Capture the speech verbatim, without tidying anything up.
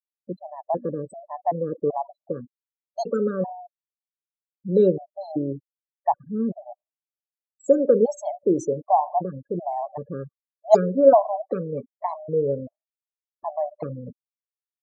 พิจารณาก็จะดูจากปัญญาตุลาก่อนในประมาณหนึ่งปีกับห้าเดือนซึ่งตอนนี้เสียงสี่เสียงกลองก็ดังขึ้นแล้วนะคะอย่างที่เรารู้กันเนี่ยการเมืองอะไรกัน